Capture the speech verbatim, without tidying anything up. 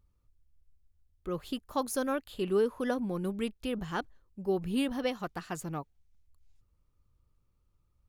প্ৰশিক্ষকজনৰ খেলুৱৈসুলভ মনোবৃত্তিৰ ভাৱ গভীৰভাৱে হতাশাজনক